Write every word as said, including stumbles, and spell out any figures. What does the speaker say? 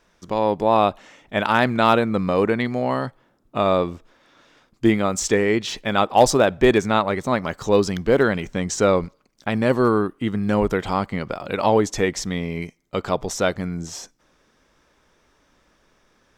blah, blah, blah. And I'm not in the mode anymore of being on stage. And also that bit is not like, it's not like my closing bit or anything. So I never even know what they're talking about. It always takes me a couple seconds